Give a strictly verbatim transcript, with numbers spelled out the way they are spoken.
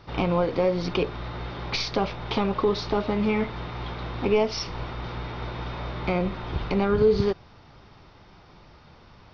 and what it does is get stuff, chemical stuff in here, I guess, and it never loses it.